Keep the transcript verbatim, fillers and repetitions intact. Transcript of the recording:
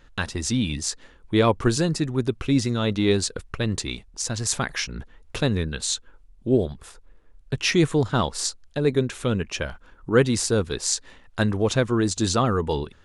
At his ease, we are presented with the pleasing ideas of plenty, satisfaction, cleanliness, warmth, a cheerful house, elegant furniture, ready service, and whatever is desirable